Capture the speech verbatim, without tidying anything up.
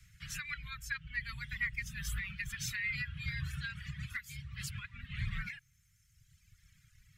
If someone walks up and they go, what the heck is this thing? Does it say, press this button? Yeah.